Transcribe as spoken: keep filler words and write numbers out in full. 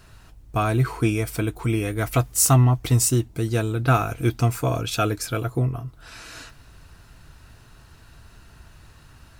eller chef eller kollega, för att samma principer gäller där utanför kärleksrelationen.